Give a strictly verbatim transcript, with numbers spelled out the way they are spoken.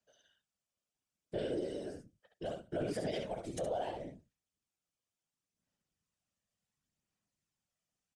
Eh, lo, lo hice medio cortito para él.